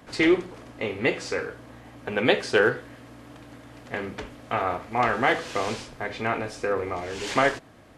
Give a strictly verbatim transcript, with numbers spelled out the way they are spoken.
to a mixer. And the mixer and uh, modern microphones, actually not necessarily modern, just mic